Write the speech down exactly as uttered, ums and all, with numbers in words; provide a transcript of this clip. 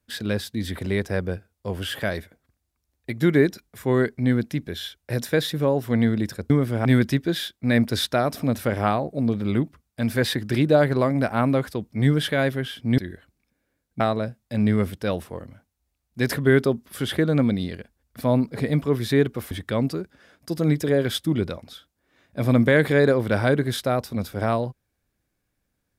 les die ze geleerd hebben over schrijven. Ik doe dit voor Nieuwe Types, het festival voor nieuwe literatuur. Nieuwe, verhaal... nieuwe Types neemt de staat van het verhaal onder de loep en vestigt drie dagen lang de aandacht op nieuwe schrijvers, nieuwe literatuur, verhalen en nieuwe vertelvormen. Dit gebeurt op verschillende manieren, van geïmproviseerde muzikanten tot een literaire stoelendans en van een bergrede over de huidige staat van het verhaal